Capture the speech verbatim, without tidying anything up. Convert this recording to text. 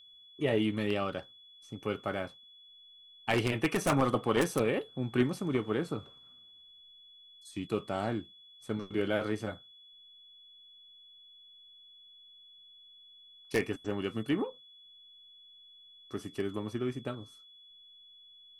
Y ahí media hora, sin poder parar. Hay gente que se ha muerto por eso, ¿eh? Un primo se murió por eso. Sí, total. Se murió de la risa. ¿Qué? ¿Que se murió mi primo? Pues si quieres vamos y lo visitamos.